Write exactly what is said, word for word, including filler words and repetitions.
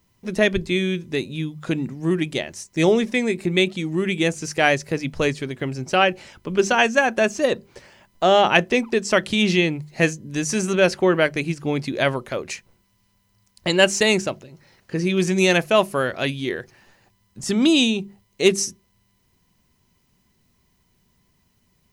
The type of dude that you couldn't root against. The only thing that could make you root against this guy is because he plays for the Crimson Tide. But besides that, that's it. Uh, I think that Sarkisian has, this is the best quarterback that he's going to ever coach. And that's saying something because he was in the N F L for a year. To me, it's